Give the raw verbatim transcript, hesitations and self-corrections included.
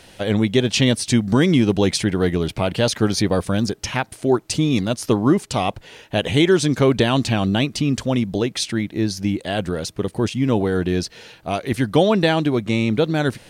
And we get a chance to bring you the Blake Street Irregulars podcast, courtesy of our friends at Tap fourteen. That's the rooftop at Haters and Co. downtown. nineteen twenty Blake Street is the address. But, of course, you know where it is. Uh, if you're going down to a game, doesn't matter if